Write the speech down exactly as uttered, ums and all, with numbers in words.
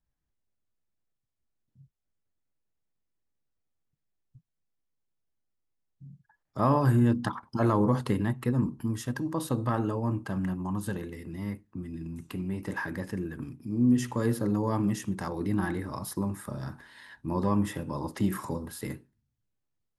اه، هي انت حتى لو رحت هناك كده مش هتنبسط بقى، اللي هو انت من المناظر اللي هناك، من كمية الحاجات اللي مش كويسة اللي هو مش متعودين عليها اصلا، فالموضوع مش هيبقى لطيف خالص يعني.